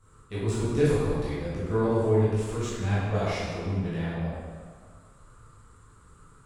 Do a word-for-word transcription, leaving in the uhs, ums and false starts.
It was with difficulty that the girl avoided the first mad rush of the wounded animal.